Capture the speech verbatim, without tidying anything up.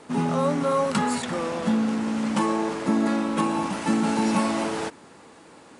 I'll know the score.